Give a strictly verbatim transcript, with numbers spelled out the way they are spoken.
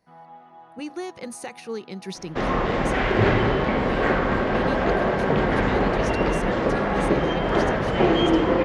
We live in sexually interesting times, meaning a culture which manages to be simultaneously hypersexualized